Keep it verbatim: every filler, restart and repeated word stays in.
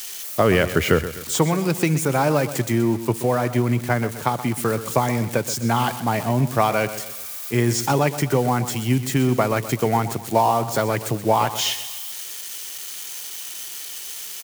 Oh, yeah, for sure. So one of the things that I like to do before I do any kind of copy for a client that's not my own product is I like to go onto YouTube. I like to go onto blogs. I like to watch